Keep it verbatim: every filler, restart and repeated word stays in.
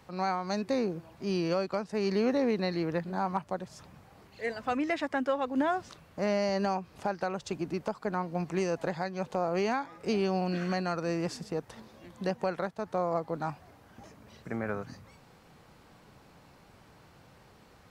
Nuevamente y, y hoy conseguí libre y vine libre, nada más por eso. ¿En la familia ya están todos vacunados? Eh, no, faltan los chiquititos que no han cumplido tres años todavía y un menor de diecisiete. Después el resto todo vacunado. Primera dosis.